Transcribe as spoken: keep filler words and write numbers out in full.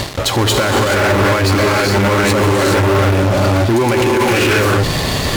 It's horseback riding, bicycle riding, motorcycle riding. We will make it difficult.